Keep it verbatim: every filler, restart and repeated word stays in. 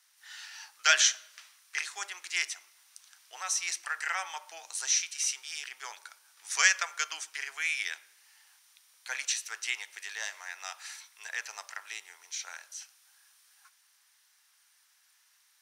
Дальше. Переходим к детям. У нас есть программа по защите семьи и ребенка. В этом году впервые количество денег, выделяемое на это направление, уменьшается.